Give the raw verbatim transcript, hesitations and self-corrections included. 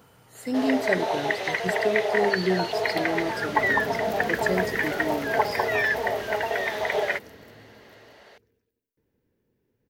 Singing telegrams are historically linked to normal telegrams, but tend to be anonymous.